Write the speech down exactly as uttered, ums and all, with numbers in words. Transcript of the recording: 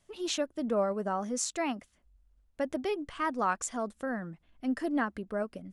He shook the door with all his strength, but the big padlocks held firm and could not be broken.